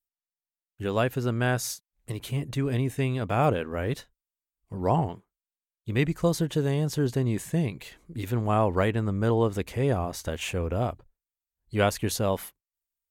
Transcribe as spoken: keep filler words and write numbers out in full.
Your life is a mess, and you can't do anything about it, right? Or wrong. You may be closer to the answers than you think, even while right in the middle of the chaos that showed up. You ask yourself,